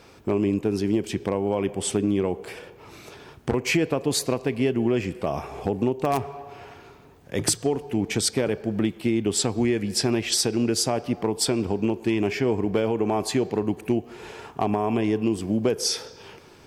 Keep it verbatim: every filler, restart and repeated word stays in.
velmi intenzivně připravovali poslední rok. Proč je tato strategie důležitá? Hodnota exportu České republiky dosahuje více než sedmdesát procent hodnoty našeho hrubého domácího produktu a máme jednu z vůbec